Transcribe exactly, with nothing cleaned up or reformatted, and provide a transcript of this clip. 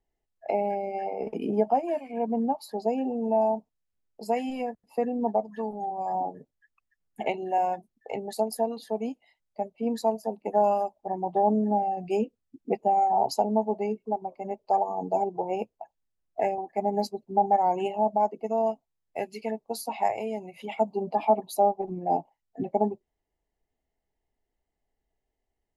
آه، يغير من نفسه زي ال- زي فيلم برضو، آه، ال- المسلسل، سوري. كان في مسلسل كده في رمضان آه، جه بتاع سلمى أبو ضيف لما كانت طالعة عندها البهاء. آه، وكان الناس بتتنمر عليها بعد كده. آه، دي كانت قصة حقيقية إن في حد انتحر بسبب إن إن كانوا